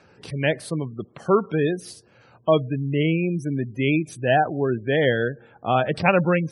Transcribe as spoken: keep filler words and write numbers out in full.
connect some of the purpose of the names and the dates that were there. Uh, it kind of brings